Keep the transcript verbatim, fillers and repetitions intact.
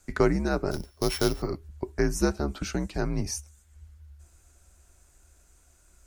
بیگاری نبند، با شرف و عزتم توشون کم نیست.